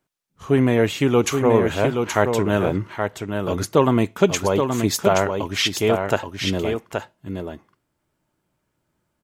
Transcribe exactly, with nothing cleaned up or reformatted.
Chuimé ar shiúló tróirthe hartarnilin agus dóla mé cudhhaid fí stair agus scéalta in Ileinn.